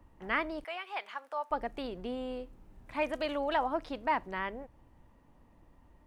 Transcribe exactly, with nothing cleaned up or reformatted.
หน้านี้ก็ยังเห็นทำตัวปกติดีใครจะไปรู้แหละว่าเขาคิดแบบนั้น